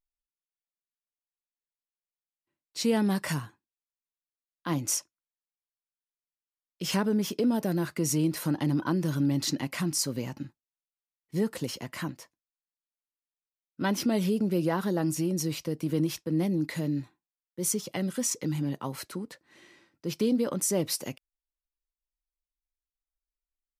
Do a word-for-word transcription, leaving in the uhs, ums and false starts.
Chiamaka. eins. Ich habe mich immer danach gesehnt, von einem anderen Menschen erkannt zu werden. Wirklich erkannt. Manchmal hegen wir jahrelang Sehnsüchte, die wir nicht benennen können, bis sich ein Riss im Himmel auftut, durch den wir uns selbst erkennen.